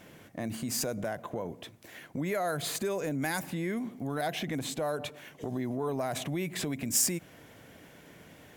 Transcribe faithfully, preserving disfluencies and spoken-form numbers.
And he said that quote. We are still in Matthew. We're actually going to start where we were last week so we can see